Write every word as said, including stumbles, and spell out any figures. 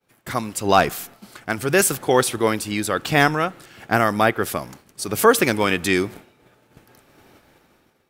come to life. And for this, of course, we're going to use our camera and our microphone. So the first thing I'm going to do